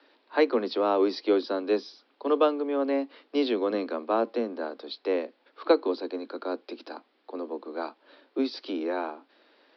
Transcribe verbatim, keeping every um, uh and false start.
はい、こんにちは。ウイスキーおじさんです。この番組はね、にじゅうごねんかんバーテンダーとして深くお酒に関わってきたこの僕が、ウイスキーや